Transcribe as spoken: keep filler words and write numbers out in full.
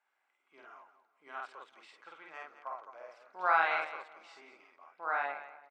you know, you're not supposed to be, because we didn't have the proper bathroom. Right. You're not supposed to be seeing anybody. Right.